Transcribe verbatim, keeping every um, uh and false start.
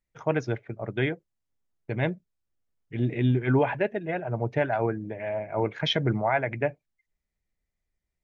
خالص غير في الارضيه. تمام. ال ال الوحدات اللي هي الالوميتال او ال- او الخشب المعالج ده